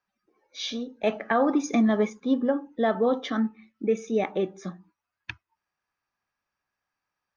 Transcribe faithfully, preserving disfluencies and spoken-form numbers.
Ŝi ekaŭdis en la vestiblo la voĉon de sia edzo.